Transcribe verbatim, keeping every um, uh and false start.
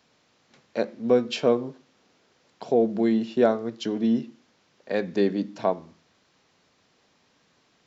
Edmund Cheng Koh Mui Hiang Julie and David Tham